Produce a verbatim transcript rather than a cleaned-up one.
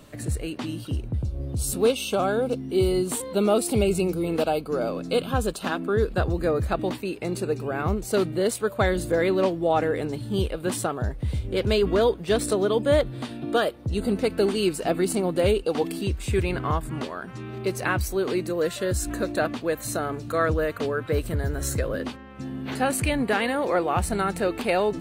Nexus eight B Heat. Swiss Chard is the most amazing green that I grow. It has a taproot that will go a couple feet into the ground, so this requires very little water in the heat of the summer. It may wilt just a little bit, but you can pick the leaves every single day. It will keep shooting off more. It's absolutely delicious, cooked up with some garlic or bacon in the skillet. Tuscan Dino or Lacinato Kale